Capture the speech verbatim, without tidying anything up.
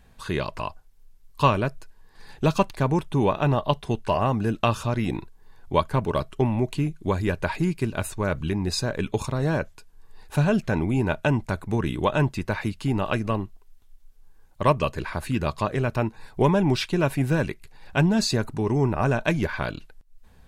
خياطة. قالت: لقد كبرت وأنا أطهو الطعام للآخرين، وكبرت أمك وهي تحيك الأثواب للنساء الأخريات، فهل تنوين أن تكبري وأنت تحيكين أيضا؟ ردت الحفيدة قائلة: وما المشكلة في ذلك؟ الناس يكبرون على أي حال.